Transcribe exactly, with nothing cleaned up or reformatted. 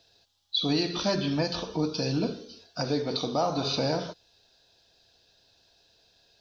Soyez près du maître-autel avec votre barre de fer.